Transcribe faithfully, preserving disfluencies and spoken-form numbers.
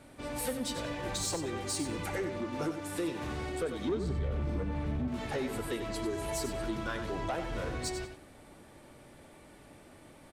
Fintech, which is something that seemed a very remote thing twenty years ago, when you would pay for things with some pretty mangled banknotes.